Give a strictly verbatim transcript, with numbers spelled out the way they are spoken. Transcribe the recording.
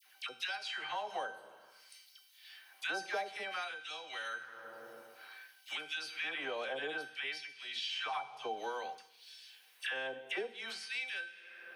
But that's your homework. This guy came out of nowhere with this video, and it has basically shocked the world. And if you've seen it,